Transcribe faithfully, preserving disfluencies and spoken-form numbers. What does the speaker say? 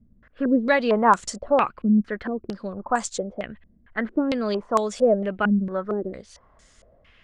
He was ready enough to talk when Mister Tulkinghorn questioned him, and finally sold him the bundle of letters.